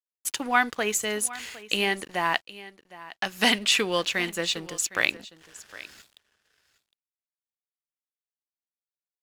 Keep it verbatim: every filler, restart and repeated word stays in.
to warm places, to warm places and that and that eventual transition, eventual to, spring. transition to spring.